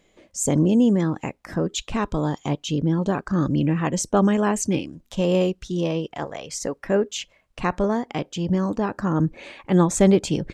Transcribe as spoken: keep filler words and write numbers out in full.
send me an email at coach capella at gmail dot com. You know how to spell my last name, K A P A L A. So coach capella at gmail dot com, and I'll send it to you.